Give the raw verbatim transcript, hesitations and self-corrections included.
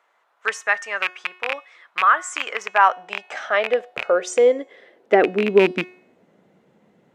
respecting other people. Modesty is about the kind of person that we will be